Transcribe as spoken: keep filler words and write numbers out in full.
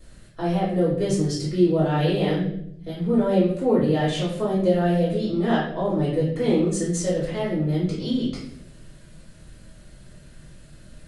I have no business to be what I am, and when I am forty I shall find that I have eaten up all my good things instead of having them to eat."